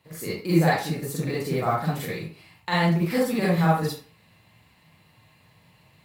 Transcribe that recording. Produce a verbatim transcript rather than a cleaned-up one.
is actually the stability of our country. And because we don't have this